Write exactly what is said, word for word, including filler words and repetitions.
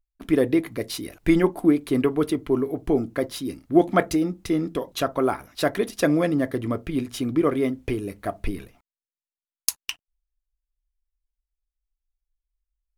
piero adek gachiel. Piny okwe kendo boche polo opong' ka chieng' wuok matin tin to chako lal. Chakre tich ang'wen nyaka Jumapil chieng' biro rieny pile ka pile.